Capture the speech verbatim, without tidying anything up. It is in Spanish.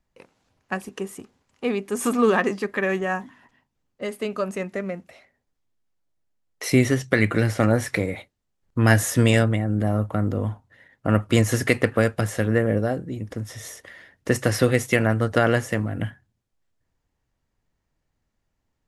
Así que sí, evito esos lugares, yo creo ya, este, inconscientemente. Sí, esas películas son las que más miedo me han dado cuando, cuando piensas que te puede pasar de verdad y entonces te estás sugestionando toda la semana.